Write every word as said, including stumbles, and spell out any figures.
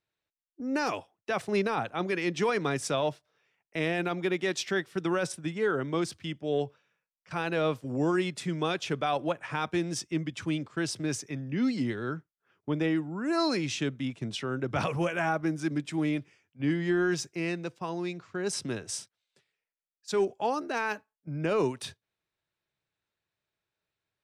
No, definitely not. I'm going to enjoy myself and I'm going to get strict for the rest of the year. And most people kind of worry too much about what happens in between Christmas and New Year when they really should be concerned about what happens in between New Year's and the following Christmas. So on that note,